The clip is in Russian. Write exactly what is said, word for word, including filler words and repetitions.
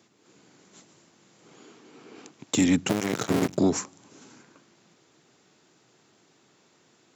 территория хомяков